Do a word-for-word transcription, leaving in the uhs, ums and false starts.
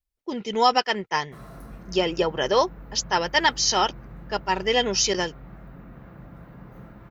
continuava cantant, i el llaurador estava tan absort que perdé la noció del temps.